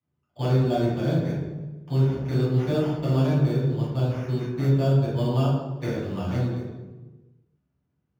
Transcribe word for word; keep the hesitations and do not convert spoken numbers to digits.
¿Cuál es la diferencia? Pues que los museos permanentes muestran sus piezas de forma permanente.